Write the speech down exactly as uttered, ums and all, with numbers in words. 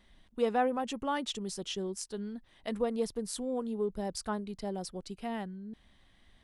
"We are very much obliged to Mister Chilston, and when he has been sworn he will perhaps kindly tell us what he can."